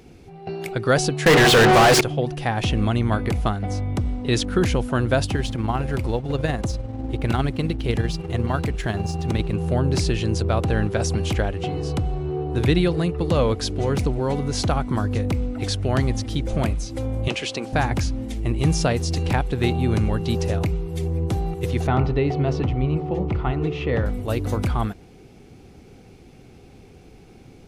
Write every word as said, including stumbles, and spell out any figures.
Aggressive traders are advised to hold cash in money market funds. It is crucial for investors to monitor global events, economic indicators, and market trends to make informed decisions about their investment strategies. The video link below explores the world of the stock market, exploring its key points, interesting facts, and insights to captivate you in more detail. If you found today's message meaningful, kindly share, like, or comment.